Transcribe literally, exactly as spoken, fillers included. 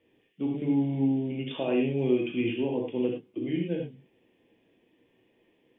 Donc nous, nous travaillons euh, tous les jours pour notre commune.